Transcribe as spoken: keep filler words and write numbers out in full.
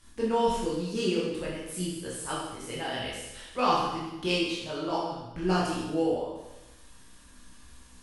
The North will yield when it sees the South is in earnest, rather than engage in a long, bloody war.